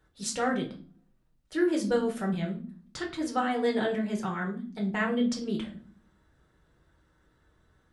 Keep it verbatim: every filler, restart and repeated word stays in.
He started, threw his bow from him, tucked his violin under his arm, and bounded to meet her.